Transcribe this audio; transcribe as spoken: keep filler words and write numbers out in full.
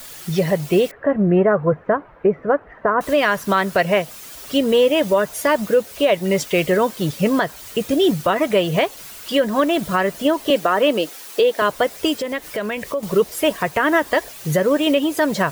यह देखकर मेरा गुस्सा इस वक्त सातवें आसमान पर है कि मेरे व्हाट्सएप ग्रुप के एडमिनिस्ट्रेटरों की हिम्मत इतनी बढ़ गई है कि उन्होंने भारतीयों के बारे में एक आपत्तिजनक कमेंट को ग्रुप से हटाना तक जरूरी नहीं समझा।